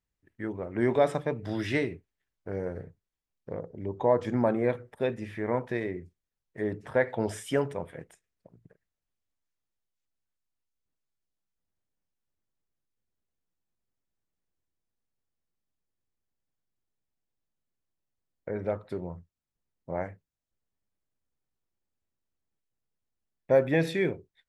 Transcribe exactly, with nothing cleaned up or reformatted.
yoga. Le yoga, ça fait bouger euh, euh, le corps d'une manière très différente et, et très consciente, en fait. Exactement. Ouais. Ben, bien sûr.